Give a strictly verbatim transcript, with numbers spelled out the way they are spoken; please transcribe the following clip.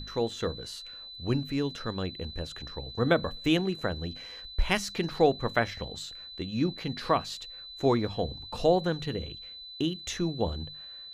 Control service, Winfield Termite and Pest Control. Remember, family-friendly pest control professionals that you can trust for your home. Call them today, eight two one,